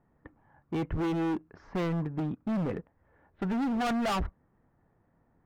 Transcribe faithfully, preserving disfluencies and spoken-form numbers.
it will send the email. So this is one of